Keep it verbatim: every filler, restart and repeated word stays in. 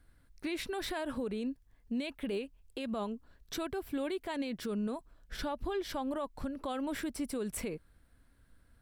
কৃষ্ণসার হরিণ, নেকড়ে এবং ছোট ফ্লোরিকানের জন্য সফল সংরক্ষণ কর্মসূচি চলছে।